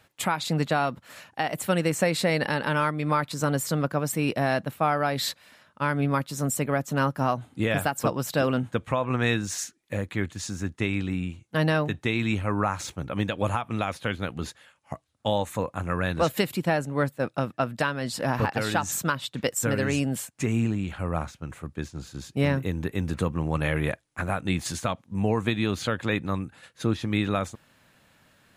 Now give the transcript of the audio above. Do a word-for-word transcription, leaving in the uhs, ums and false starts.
trashing the job. Uh, it's funny, they say, Shane, an, an army marches on his stomach. Obviously, uh, the far right army marches on cigarettes and alcohol. Yeah, because that's what was stolen. The problem is, uh, Ciara, this is a daily. I know the daily harassment. I mean, that what happened last Thursday night was awful and horrendous. Well, fifty thousand worth of, of, of damage, uh, a shop smashed to bits, smithereens. Daily harassment for businesses yeah. in, in, the, in the Dublin one area, and that needs to stop. More videos circulating on social media last night.